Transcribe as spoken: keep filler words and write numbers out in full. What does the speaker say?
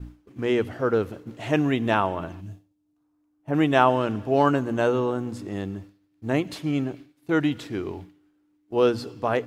may have heard of Henry Nouwen. Henry Nouwen, born in the Netherlands in nineteen thirty-two, was by